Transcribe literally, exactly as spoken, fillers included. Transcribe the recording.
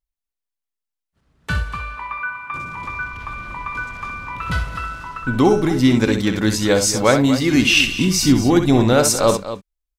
Добрый день, дорогие друзья, с вами Зидыч, и сегодня у нас об...